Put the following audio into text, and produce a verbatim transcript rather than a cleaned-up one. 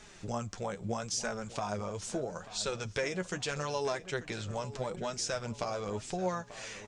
one point one seven five zero four. So the beta for General Electric is one point one seven five zero four,